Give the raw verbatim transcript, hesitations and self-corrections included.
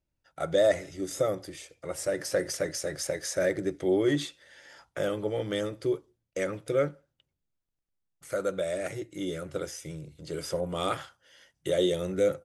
A B R Rio Santos, ela segue, segue, segue, segue, segue, segue. Depois, em algum momento, entra, sai da B R e entra assim, em direção ao mar. E aí anda